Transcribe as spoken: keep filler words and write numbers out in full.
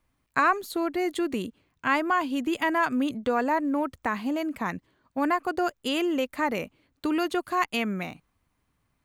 ᱟᱢ ᱥᱳᱨ ᱨᱮ ᱡᱩᱫᱤ ᱟᱭᱢᱟ ᱦᱤᱫᱤᱡ ᱟᱱᱟᱜ ᱢᱤᱫ ᱰᱚᱞᱟᱨ ᱱᱳᱴ ᱛᱟᱦᱮᱸ ᱞᱮᱱᱠᱷᱟᱱ, ᱚᱱᱟ ᱠᱚᱫᱚ ᱮᱞ ᱞᱮᱠᱷᱟ ᱨᱮ ᱛᱩᱞᱟᱹᱡᱚᱠᱷᱟ ᱮᱢ ᱢᱮ ᱾